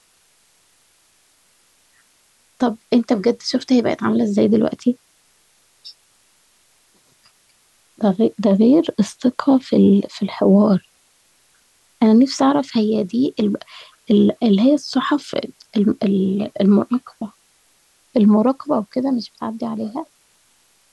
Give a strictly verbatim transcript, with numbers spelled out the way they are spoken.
طب انت بجد شفت هي بقت عاملة ازاي دلوقتي؟ ده غير, ده غير الثقة في ال... في الحوار. انا نفسي اعرف هي دي ال... ال... اللي هي الصحف ال... ال- المراقبة المراقبة وكده مش بتعدي عليها.